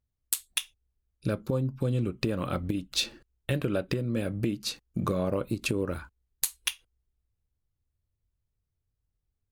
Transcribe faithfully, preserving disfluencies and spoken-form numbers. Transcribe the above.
Lapwony pwonyo lutino abic, ento latin me abic goro i cura.